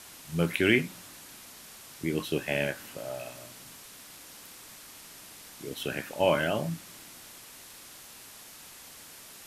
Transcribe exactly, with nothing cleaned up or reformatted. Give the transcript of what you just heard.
Mercury. We also have uh, we also have oil.